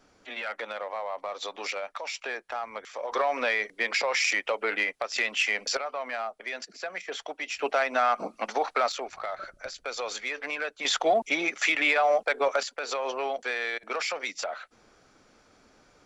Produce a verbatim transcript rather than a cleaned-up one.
Filia generowała bardzo duże koszty. Tam w ogromnej większości to byli pacjenci z Radomia, więc chcemy się skupić tutaj na dwóch placówkach. S P Z O Z w Wiedni Letnisku i filię tego S P Z O Z-u w Groszowicach.